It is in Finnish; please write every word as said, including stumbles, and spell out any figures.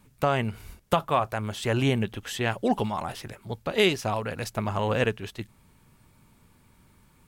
osittain takaa tämmöisiä liennytyksiä ulkomaalaisille, mutta ei saudeille. Sitä mä haluan erityisesti